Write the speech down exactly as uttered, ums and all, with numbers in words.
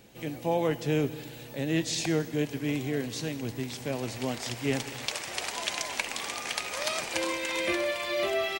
Looking forward to, and it's sure good to be here and sing with these fellas once again.